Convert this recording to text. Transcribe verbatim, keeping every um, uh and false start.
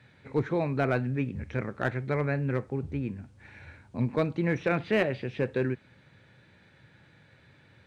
Au dans la divine, se recache dans la cortina. On continue sans cesse cette lutte.